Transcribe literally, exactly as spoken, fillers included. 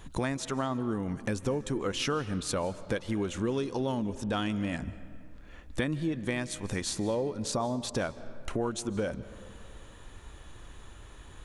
glanced around the room as though to assure himself that he was really alone with the dying man. Then he advanced with a slow and solemn step towards the bed.